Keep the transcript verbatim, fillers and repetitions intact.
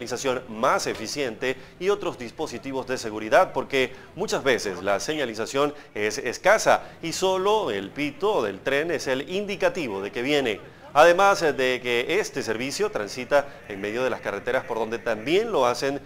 señalización más eficiente y otros dispositivos de seguridad, porque muchas veces la señalización es escasa y solo el pito del tren es el indicativo de que viene. Además de que este servicio transita en medio de las carreteras por donde también lo hacen